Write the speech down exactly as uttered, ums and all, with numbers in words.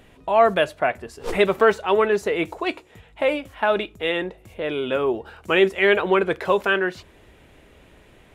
are best practices. Hey, but first I wanted to say a quick hey, howdy, and hello. My name is Aaron. I'm one of the co-founders